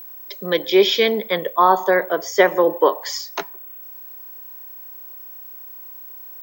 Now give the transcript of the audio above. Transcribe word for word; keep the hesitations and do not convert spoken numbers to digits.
magician and author of several books.